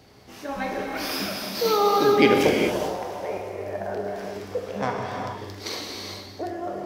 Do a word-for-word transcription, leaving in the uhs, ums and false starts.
Beautiful. Ah.